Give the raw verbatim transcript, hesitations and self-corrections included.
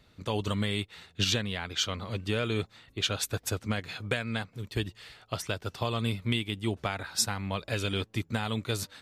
Audra May zseniálisan adja elő, és azt tetszett meg benne, úgyhogy azt lehetett hallani még egy jó pár számmal ezelőtt itt nálunk. Ez